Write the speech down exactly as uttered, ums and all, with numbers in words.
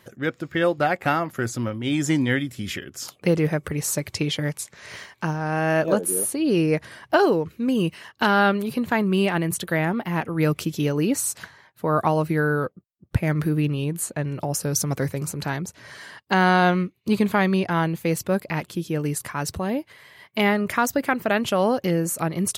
ripped apparel dot com for some amazing nerdy t-shirts. They do have pretty sick t-shirts. Uh, yeah, let's see. Oh, me. Um, you can find me on Instagram at Real Kiki Elise for all of your Pam Poovy needs and also some other things sometimes. Um, you can find me on Facebook at Kiki Elise Cosplay. And Cosplay Confidential is on Instagram.